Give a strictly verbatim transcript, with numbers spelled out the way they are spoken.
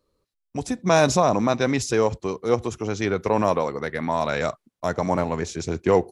Mutta sitten mä en saanut, mä en tiedä missä johtu, johtuisiko se siitä, että Ronaldo alkoi tekemään maaleja ja aika monella vissiin se jouk-